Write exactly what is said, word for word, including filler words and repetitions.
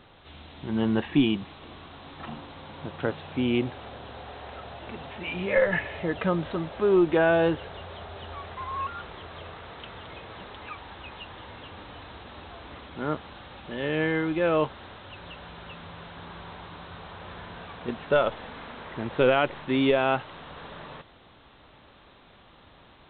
and then the feed. I press feed. You can see here, here comes some food, guys. Oh, there we go. Good stuff. And so that's the uh,